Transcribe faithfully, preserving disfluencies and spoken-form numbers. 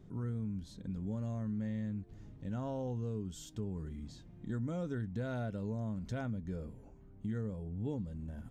rooms and the one-armed man and all those stories. Your mother died a long time ago. You're a woman now.